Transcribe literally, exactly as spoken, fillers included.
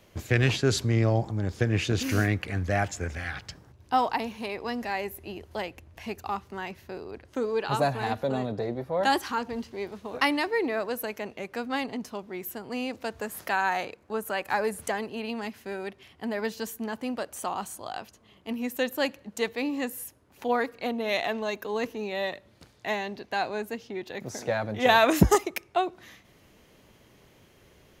Finish this meal, I'm gonna finish this drink, and that's the that. Oh, I hate when guys eat, like, pick off my food. Food off my Has that happened on a date before? That's happened to me before. I never knew it was like an ick of mine until recently, but this guy was like, I was done eating my food and there was just nothing but sauce left. And he starts like dipping his fork in it and like licking it. And that was a huge ick for me. The scavenging. Yeah, I was like, oh.